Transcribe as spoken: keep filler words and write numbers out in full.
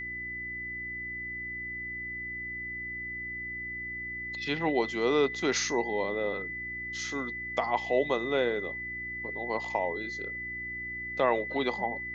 其实我觉得最适合的是打豪门类的，可能会好一些。但是我估计好。